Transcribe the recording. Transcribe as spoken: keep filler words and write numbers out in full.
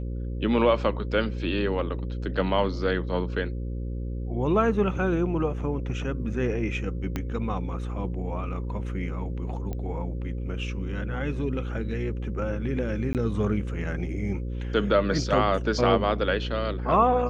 يوم الوقفة كنت بتعمل فيه ايه، ولا كنتوا بتتجمعوا ازاي وبتقعدوا فين؟ والله عايز اقول لك حاجه، يوم الوقفه وانت شاب زي اي شاب بيتجمع مع اصحابه على كافي او بيخرجوا او بيتمشوا. يعني عايز اقول لك حاجه، هي بتبقى ليله ليله ظريفه. يعني ايه؟ تبدأ من انت الساعة وص... تسعة اه بعد العشاء لحد اه